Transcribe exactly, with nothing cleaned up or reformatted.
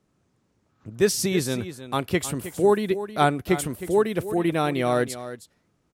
This season, this season on kicks on from kicks forty to on kicks from forty to forty-nine yards. yards